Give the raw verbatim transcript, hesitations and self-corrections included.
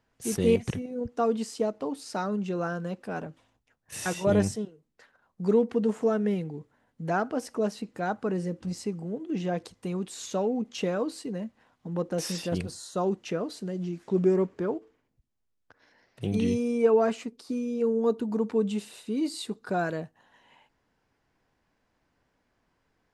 E tem Sempre. esse um tal de Seattle Sound lá, né, cara? Agora Sim. sim, grupo do Flamengo. Dá pra se classificar, por exemplo, em segundo, já que tem o, só o Chelsea, né? Vamos botar assim, entre aspas, Sim. só o Chelsea, né? De clube europeu. Entendi. E eu acho que um outro grupo difícil, cara.